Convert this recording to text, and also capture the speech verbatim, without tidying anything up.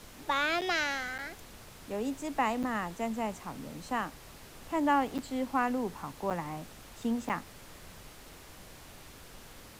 白马。有一只白马站在草原上，看到一只花鹿跑过来，心想：